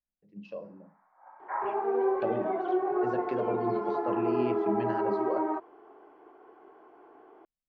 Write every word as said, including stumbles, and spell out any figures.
ان شاء الله. طب اذا كده برضو انت تختار لي ايه في منها لذوقك؟